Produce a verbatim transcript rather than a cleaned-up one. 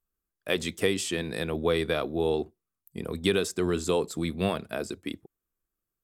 education in a way that will, you know, get us the results we want as a people.